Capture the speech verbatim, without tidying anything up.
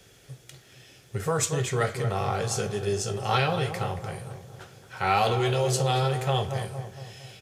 We first need to recognize that it is an ionic compound. How do we know it's an ionic compound?